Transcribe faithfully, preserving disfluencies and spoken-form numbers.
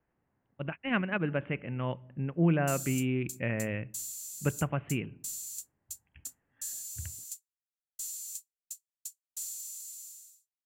وضحناها من قبل بس هيك انه نقولها ب آه بالتفاصيل.